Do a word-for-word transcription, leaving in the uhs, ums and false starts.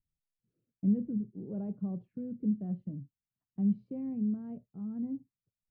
And this is what I call true confession. I'm sharing my honest,